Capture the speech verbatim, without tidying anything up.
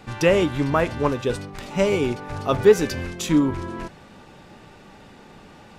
day, you might want to just pay a visit to